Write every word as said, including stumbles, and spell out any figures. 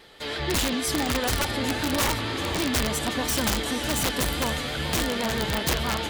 Le gémissement de la porte du couloir. Il ne laissera personne entrer qu'à cette fois. Il est là le roi des rats.